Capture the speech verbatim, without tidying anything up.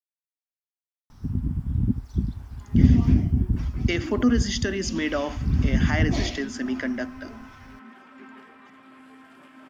A photoresistor is made of a high resistance semiconductor.